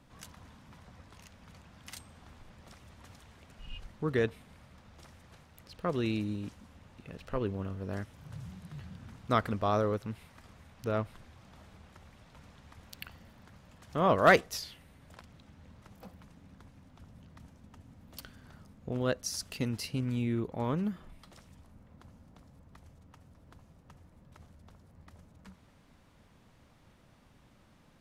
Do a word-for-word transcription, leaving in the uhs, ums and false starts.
We're good. It's probably... yeah, it's probably one over there. Not gonna bother with them, though. Alright. Let's continue on.